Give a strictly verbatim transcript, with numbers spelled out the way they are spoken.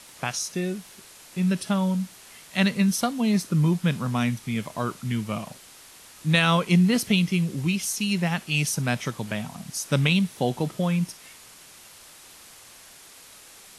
festive in the tone, and in some ways the movement reminds me of Art Nouveau. Now, in this painting, we see that asymmetrical balance. The main focal point